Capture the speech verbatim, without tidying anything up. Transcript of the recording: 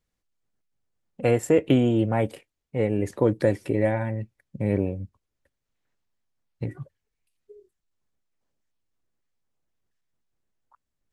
Ese y Mike, el escolta, el que era el, el- el-